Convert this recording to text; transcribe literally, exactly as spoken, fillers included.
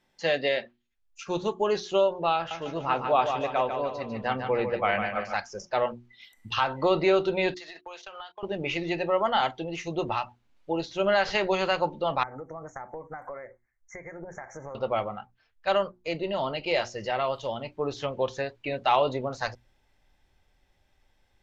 হচ্ছে যে শুধু পরিশ্রম বা শুধু ভাগ্য আসলে কাউকে হচ্ছে নির্ধারণ করে দিতে পারে না সাকসেস। কারণ ভাগ্য দিয়েও তুমি হচ্ছে যদি পরিশ্রম না করো তুমি বেশি দূর যেতে পারবে না। আর তুমি শুধু ভাব পরিশ্রমের আশায় বসে থাকো, তোমার ভাগ্য তোমাকে সাপোর্ট না করে, সেক্ষেত্রে তুমি সাকসেস হতে পারবে না। কারণ এই দুনিয়া অনেকেই আছে যারা হচ্ছে অনেক পরিশ্রম করছে কিন্তু তাও জীবনে সাকসেস